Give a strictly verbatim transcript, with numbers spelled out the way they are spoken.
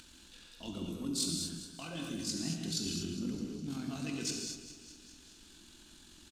I'll go with Woodson. I don't think it's an act decision in the middle. No. I think it's